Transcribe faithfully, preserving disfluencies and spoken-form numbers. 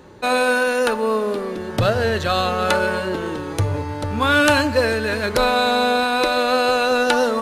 वो बजा मंगल गा